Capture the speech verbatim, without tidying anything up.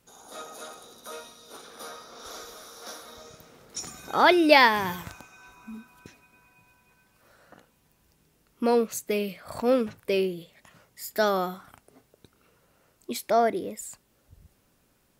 Olha! Monster Hunter Store. Histórias.